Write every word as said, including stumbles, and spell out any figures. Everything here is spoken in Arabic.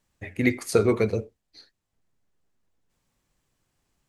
احكي لي قصته كده.